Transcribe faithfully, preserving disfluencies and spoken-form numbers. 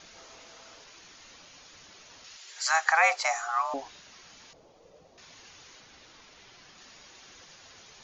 Закрыть игру.